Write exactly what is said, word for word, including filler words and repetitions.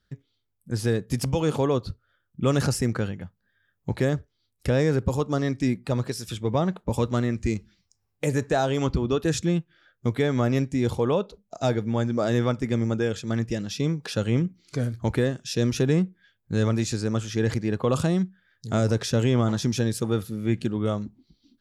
זה תצבור יכולות, לא נכסים כרגע, אוקיי? כרגע זה פחות מעניין אותי כמה כסף יש בבנק, פחות מעניין אותי איזה תארים או תעודות יש לי, אוקיי? מעניין אותי יכולות, אגב, אני הבנתי גם עם הדרך שמעניין אותי אנשים, קשרים, כן. אוקיי? שם שלי, הבנתי שזה משהו שילך איתי לכל החיים, אז הקשרים, האנשים שאני סובב סביבי, כאילו גם